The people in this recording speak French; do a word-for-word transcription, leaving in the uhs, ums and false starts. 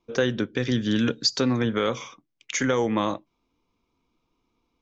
Bataille de Perryville, Stone River, Tullahoma.